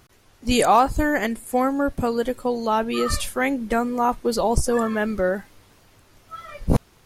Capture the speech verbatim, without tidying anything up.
The author and former political lobbyist Frank Dunlop was also a member.